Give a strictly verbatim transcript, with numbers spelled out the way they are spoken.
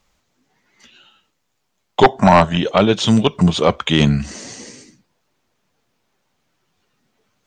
Guck mal, wie alle zum Rhythmus abgehen.